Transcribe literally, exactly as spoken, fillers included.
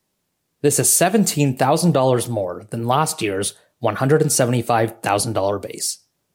This is seventeen thousand dollars more than last year's one hundred seventy-five thousand dollars base.